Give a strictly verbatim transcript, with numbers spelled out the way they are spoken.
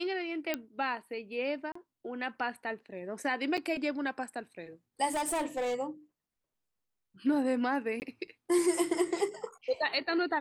ingrediente base lleva una pasta Alfredo? O sea, dime qué lleva una pasta Alfredo. La salsa Alfredo. No, además de... esta, esta no está